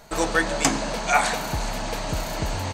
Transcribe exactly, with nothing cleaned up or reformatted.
Go break the beat. Ah.